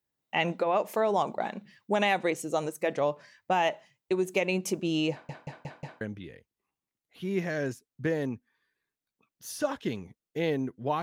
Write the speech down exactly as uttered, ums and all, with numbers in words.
and go out for a long run when I have races on the schedule. But it was getting to be N B A. He has been sucking in watching